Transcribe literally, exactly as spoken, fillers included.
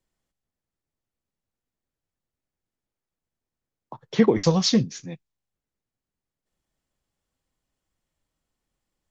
あ、結構忙しいんですね。